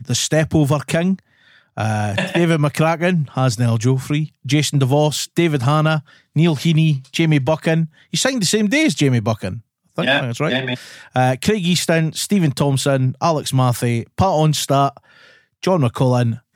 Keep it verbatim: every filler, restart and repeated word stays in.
the Step Over King, uh, David McCracken, Hasnell Joffrey, Jason DeVos, David Hanna, Neil Heaney, Jamie Buchan. He signed the same day as Jamie Buchan. I think yeah, that's right. Uh, Craig Easton, Stephen Thompson, Alex Matthey, Pat Onstadt, John McCullen,